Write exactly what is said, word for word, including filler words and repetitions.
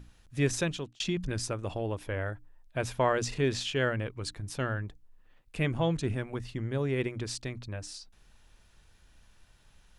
The essential cheapness of the whole affair, as far as his share in it was concerned, came home to him with humiliating distinctness.